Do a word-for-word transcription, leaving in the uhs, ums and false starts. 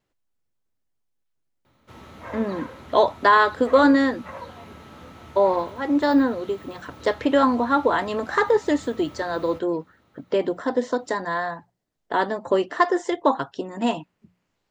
음. 어, 나 그거는 어, 환전은 우리 그냥 각자 필요한 거 하고 아니면 카드 쓸 수도 있잖아. 너도 그때도 카드 썼잖아. 나는 거의 카드 쓸 것 같기는 해.